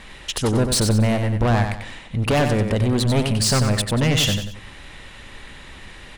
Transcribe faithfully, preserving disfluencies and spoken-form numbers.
to the lips of the man in black and gathered that he was making some explanation.